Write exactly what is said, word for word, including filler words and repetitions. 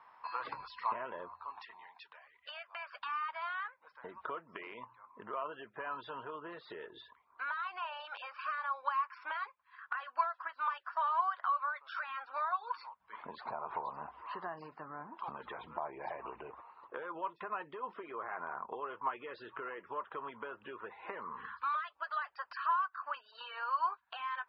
Averting the struggle continuing today. Is this Adam? It could be. It rather depends on who this is. My name is Hannah Waxman. I work with Mike Claude over at Transworld. It's California. Should I leave the room? No, just bow your head will do. Uh, what can I do for you, Hannah? Or if my guess is correct, what can we both do for him? Mike would like to talk with you and a